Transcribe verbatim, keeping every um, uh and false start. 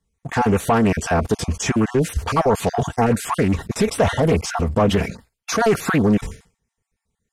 What kind of finance app that's intuitive, powerful, ad-free, it takes the headaches out of budgeting. Try it free when you